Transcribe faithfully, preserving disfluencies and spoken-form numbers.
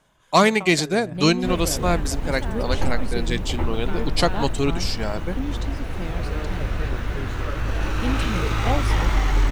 Aynı gecede Donnie'nin odasına abi bizim karakter, ana karakterin Jetçi'nin oynadığı uçak motoru düşüyor abi.